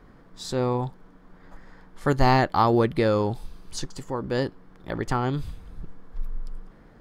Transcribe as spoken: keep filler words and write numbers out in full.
So for that, I would go sixty-four bit every time.